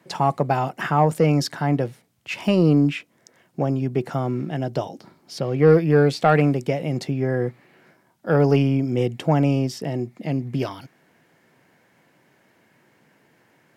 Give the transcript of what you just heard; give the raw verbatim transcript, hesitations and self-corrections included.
talk about how things kind of change when you become an adult. So you're you're starting to get into your early, mid-twenties and, and beyond.